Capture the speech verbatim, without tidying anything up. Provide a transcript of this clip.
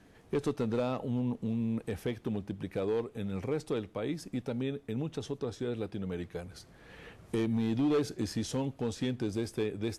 Esto tendrá un, un efecto multiplicador en el resto del país y también en muchas otras ciudades latinoamericanas. Eh, mi duda es, es si son conscientes de este, de este